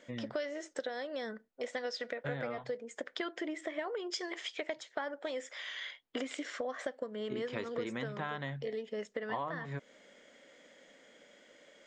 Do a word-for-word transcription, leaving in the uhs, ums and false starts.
Que É, coisa estranha esse negócio de pe- pra é, pegar ó. turista, porque o turista realmente, né, fica cativado com isso. Ele se força a comer, Ele mesmo quer não experimentar, gostando. né? Ele quer experimentar. Óbvio.